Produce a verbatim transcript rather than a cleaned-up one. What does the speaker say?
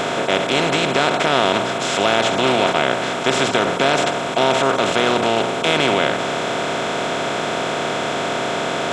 at indeed.com slash Blue Wire. This is their best offer available anywhere.